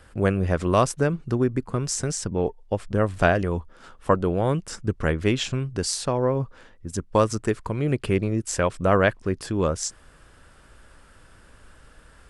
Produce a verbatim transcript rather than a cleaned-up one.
When we have lost them, do we become sensible of their value? For the want, the privation, the sorrow is the positive communicating itself directly to us.